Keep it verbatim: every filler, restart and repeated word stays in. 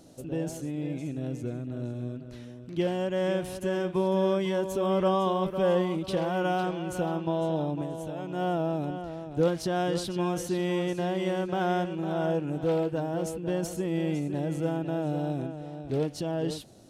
به سینه زنم. گرفته بوی تو را پیکرم تمام تنم، دو چشم و سینه من هر دو دست به سینه زنم، دو چشم